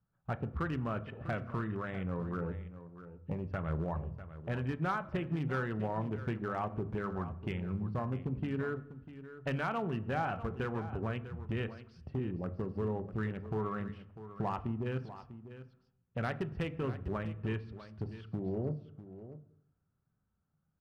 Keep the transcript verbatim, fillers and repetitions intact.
I could pretty much have free reign over it anytime I wanted. And it did not take me very long to figure out that there were games on the computer. And not only that, but there were blank discs too, like those little three and a quarter inch floppy disks. And I could take those blank discs to school